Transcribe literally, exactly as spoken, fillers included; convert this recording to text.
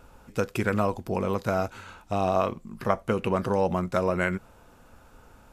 Kirjan alkupuolella tämä ää, rappeutuvan Rooman tällainen